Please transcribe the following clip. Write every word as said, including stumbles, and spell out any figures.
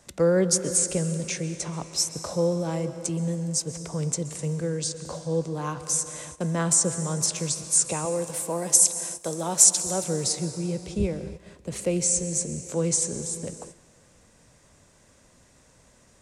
The birds that skim the treetops, the coal-eyed demons with pointed fingers and cold laughs, the massive monsters that scour the forest, the lost lovers who reappear, the faces and voices that